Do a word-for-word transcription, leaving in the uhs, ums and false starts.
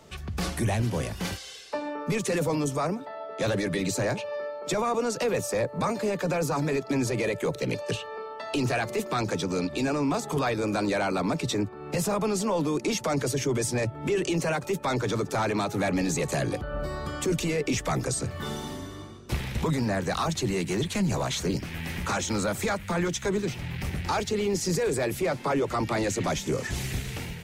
Gülen Boya. Bir telefonunuz var mı? Ya da bir bilgisayar? Cevabınız evetse bankaya kadar zahmet etmenize gerek yok demektir. İnteraktif bankacılığın inanılmaz kolaylığından yararlanmak için hesabınızın olduğu İş Bankası şubesine bir interaktif bankacılık talimatı vermeniz yeterli. Türkiye İş Bankası. Bugünlerde Arçelik'e gelirken yavaşlayın. Karşınıza Fiat Palio çıkabilir. Arçelik'in size özel Fiat Palio kampanyası başlıyor.